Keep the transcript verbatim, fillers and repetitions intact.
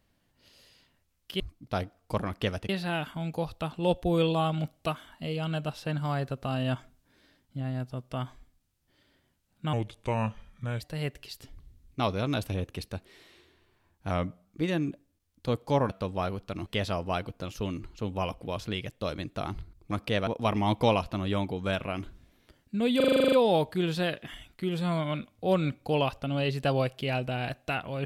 Tai koronakevät. Kesä on kohta lopuillaan, mutta ei anneta sen haitata ja, ja, ja tota, nautitaan näistä hetkistä. Nautitaan näistä hetkistä. Äh, miten tuo korona on vaikuttanut, kesä on vaikuttanut sun, sun valokuvausliiketoimintaan? No kevät varmaan on kolahtanut jonkun verran. No joo, joo kyllä, se, kyllä se on, on kolahtanut, ei sitä voi kieltää, että olisi